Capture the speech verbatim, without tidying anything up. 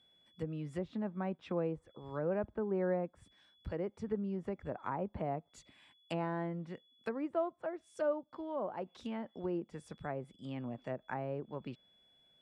The musician of my choice wrote up the lyrics, put it to the music that I picked, and the results are so cool. I can't wait to surprise Ian with it. I will be